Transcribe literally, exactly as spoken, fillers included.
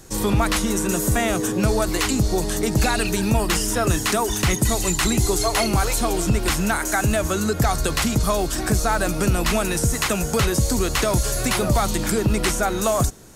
For my kids and the fam, no other equal. It gotta be more than selling dope and toting gleekos. On my toes, niggas knock, I never look out the peephole. Cause I done been the one to sit them bullets through the door. Thinking about the good niggas I lost.